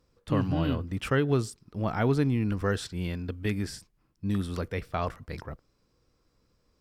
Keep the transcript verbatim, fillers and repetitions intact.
turmoil. Mm-hmm. Detroit was, when I was in university, and the biggest news was like they filed for bankrupt.